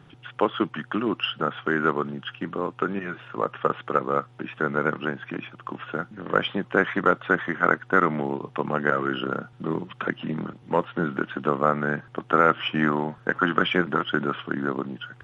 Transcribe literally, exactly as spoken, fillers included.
sposób i klucz na swoje zawodniczki, bo to nie jest łatwa sprawa być trenerem w żeńskiej siatkówce. Właśnie te chyba cechy charakteru mu pomagały, że był taki mocny, zdecydowany, potrafił jakoś właśnie dotrzeć do swoich zawodniczek.